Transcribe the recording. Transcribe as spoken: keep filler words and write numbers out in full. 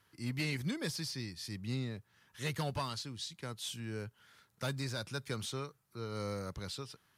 est bienvenu, mais c'est, c'est, c'est bien récompensé aussi quand tu euh, t'aides des athlètes comme ça. Euh, après ça,